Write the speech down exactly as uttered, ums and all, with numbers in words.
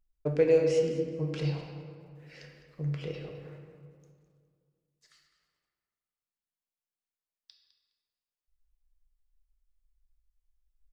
Pero sí, complejo, complejo.